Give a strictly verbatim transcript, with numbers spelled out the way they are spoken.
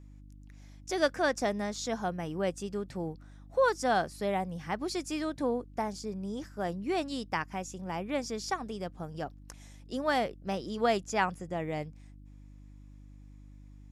这个课程呢，适合每一位基督徒，或者虽然你还不是基督徒，但是你很愿意打开心来认识上帝的朋友，因为每一位这样子的人，